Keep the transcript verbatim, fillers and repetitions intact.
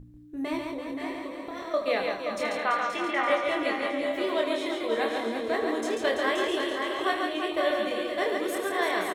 मैं मैं मैं हो गया। जब कास्टिंग डायरेक्टर ने मूवी ऑडिशन पूरा होने पर मुझे बधाई दी और मेरी तरफ देखकर मुस्कुराया।